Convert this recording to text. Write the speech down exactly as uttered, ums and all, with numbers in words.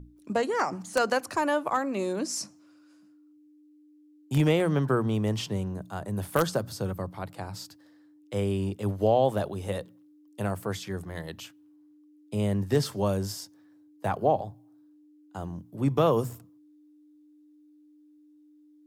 but yeah, so that's kind of our news. You may remember me mentioning uh, in the first episode of our podcast a, a wall that we hit in our first year of marriage. And this was that wall. Um, we both